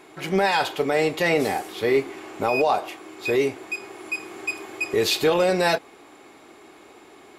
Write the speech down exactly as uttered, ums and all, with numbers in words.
Mass to maintain that, see? Now watch, see? It's still in that